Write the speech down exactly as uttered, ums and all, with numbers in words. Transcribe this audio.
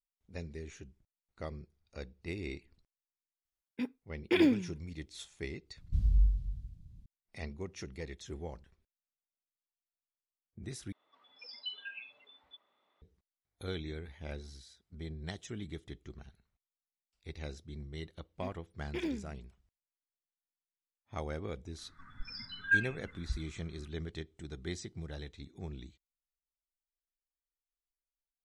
then there should come a day when evil should meet its fate and good should get its reward. This re- earlier has been naturally gifted to man. It has been made a part of man's design. However, this inner appreciation is limited to the basic morality only.